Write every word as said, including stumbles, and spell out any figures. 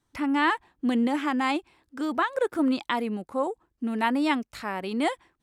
मोगथाङा मोन्नो हानाय गोबां रोखोमनि आरिमुखौ नुनानै आं थारैनो